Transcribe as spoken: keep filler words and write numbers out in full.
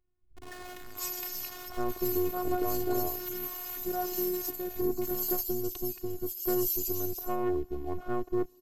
How can we have my going down? Now these are the people discussing the teachings of Stoicism and Taoism on how to